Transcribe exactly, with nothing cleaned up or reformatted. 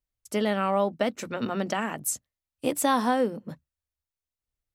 Still in our old bedroom at Mum and Dad's. It's our home.